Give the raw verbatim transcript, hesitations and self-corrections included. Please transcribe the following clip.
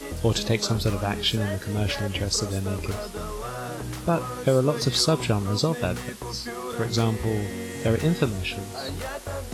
or to take some sort of action in the commercial interests of their makers. But there are lots of subgenres of adverts. For example, there are infomercials.